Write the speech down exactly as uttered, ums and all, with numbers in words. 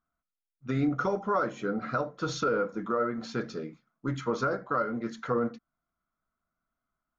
The incorporation helped to serve the growing city, which was outgrowing its current